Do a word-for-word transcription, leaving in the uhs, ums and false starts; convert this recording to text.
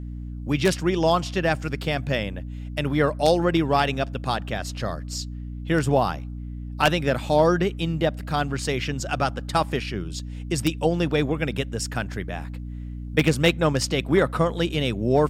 We just relaunched it after the campaign, and we are already riding up the podcast charts. Here's why. I think that hard, in-depth conversations about the tough issues is the only way we're going to get this country back. Because make no mistake, we are currently in a war